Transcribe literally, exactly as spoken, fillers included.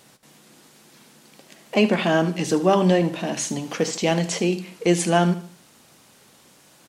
Abraham is a well-known person in Christianity, Islam,